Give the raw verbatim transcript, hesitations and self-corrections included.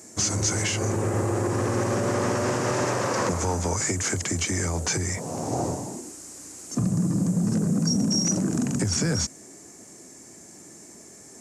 Sensation. The Volvo eight fifty G L T. If this